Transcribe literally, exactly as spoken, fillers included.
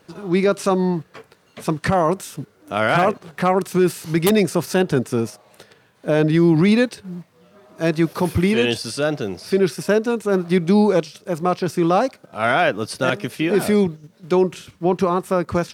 we got some some cards. All right. Card, cards with beginnings of sentences, and you read it, and you complete Finish it. Finish the sentence. Finish the sentence, and you do as, as much as you like. All right, let's knock and a few. If out. you don't want to answer a question.